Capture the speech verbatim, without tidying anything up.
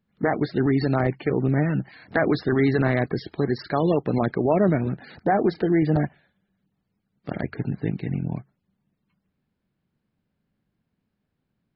That was the reason I had killed the man. That was the reason I had to split his skull open like a watermelon. That was the reason I... But I couldn't think anymore.